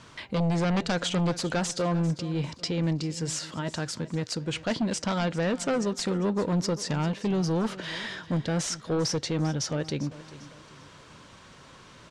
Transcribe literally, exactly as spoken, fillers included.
In dieser Mittagsstunde zu Gast, um die Themen dieses Freitags mit mir zu besprechen, ist Harald Welzer, Soziologe und Sozialphilosoph, und das große Thema des heutigen